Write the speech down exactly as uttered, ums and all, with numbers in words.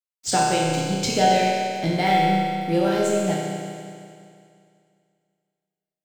stopping to eat together, and then realizing that